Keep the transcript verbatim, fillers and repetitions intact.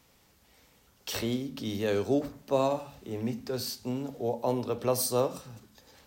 Krig i Europa, i Midtøsten og andre plasser.